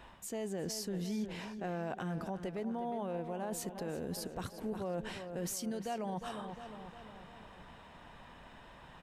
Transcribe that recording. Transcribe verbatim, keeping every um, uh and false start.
seize se vit euh, un grand événement, euh, voilà, cette, euh, ce parcours euh, synodal en...